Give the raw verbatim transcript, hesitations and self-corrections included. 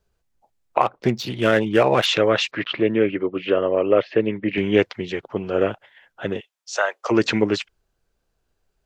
Baktın ki yani yavaş yavaş güçleniyor gibi bu canavarlar. Senin gücün yetmeyecek bunlara. Hani sen kılıç mılıç